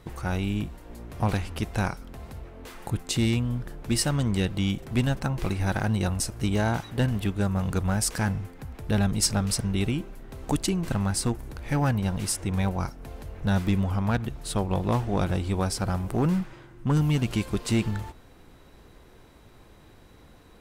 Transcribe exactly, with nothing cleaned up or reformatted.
disukai oleh kita. Kucing bisa menjadi binatang peliharaan yang setia dan juga menggemaskan. Dalam Islam sendiri, kucing termasuk hewan yang istimewa. Nabi Muhammad shallallahu alaihi wasallam pun memiliki kucing.